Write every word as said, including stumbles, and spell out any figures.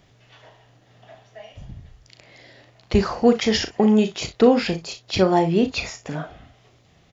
ты хочешь уничтожить человечество